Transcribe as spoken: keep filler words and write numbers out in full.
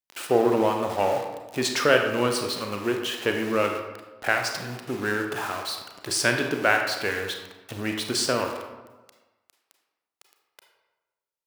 forward along the hall. His tread, noiseless on the rich, heavy rug, passed into the rear of the house, descended the back stairs, and reached the cellar.